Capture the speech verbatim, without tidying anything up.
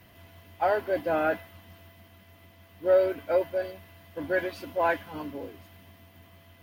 Argaudat Road open for British supply convoys.